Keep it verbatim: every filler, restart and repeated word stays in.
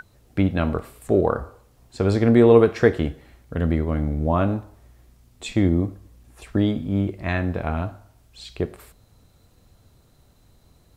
beat number four. So this is going to be a little bit tricky. We're going to be going one, two, three E and a, skip